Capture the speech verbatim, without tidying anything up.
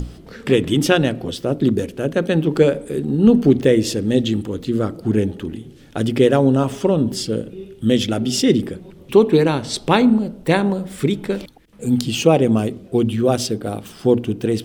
Credința ne-a costat libertatea pentru că nu puteai să mergi împotriva curentului. Adică era un afront să mergi la biserică. Totul era spaimă, teamă, frică. Închisoare mai odioasă ca Fortul treisprezece